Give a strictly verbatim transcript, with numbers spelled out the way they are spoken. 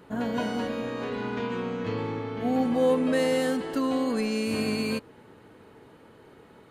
O momento